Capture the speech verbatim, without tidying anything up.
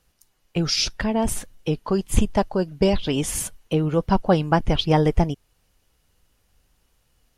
Euskaraz ekoitzitakoek, berriz, Europako hainbat herrialdetan ikusi daitezke.